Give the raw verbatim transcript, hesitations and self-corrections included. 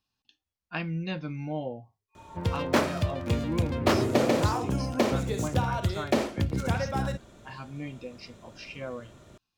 I'm never more aware of the rules How do rules get started? Started by the I have no intention of sharing